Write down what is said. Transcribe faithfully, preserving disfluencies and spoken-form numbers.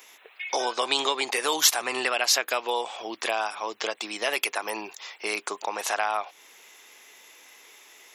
O domingo vinte e dous tamén levarás a cabo outra outra actividade que tamén eh, comezará